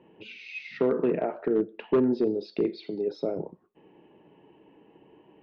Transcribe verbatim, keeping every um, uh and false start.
shortly after Twinsen escapes from the asylum.